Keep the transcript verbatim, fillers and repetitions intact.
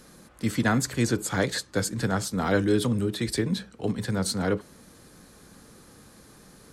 Die Finanzkrise zeigt, dass internationale Lösungen nötig sind, um internationale